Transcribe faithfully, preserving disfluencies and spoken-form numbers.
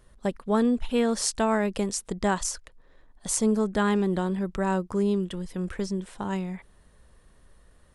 Like one pale star against the dusk, a single diamond on her brow gleamed with imprisoned fire.